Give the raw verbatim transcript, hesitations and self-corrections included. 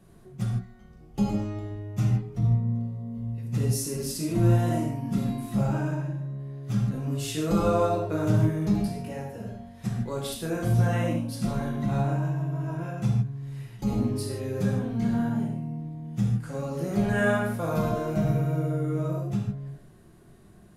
If this is to end in fire, then we shall all burn together. Watch the flames climb high into the night, calling out for